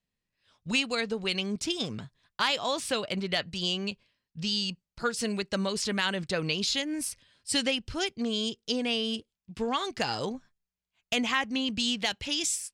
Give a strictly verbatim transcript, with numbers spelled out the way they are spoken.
We were the winning team. I also ended up being the person with the most amount of donations. So they put me in a Bronco and had me be the pace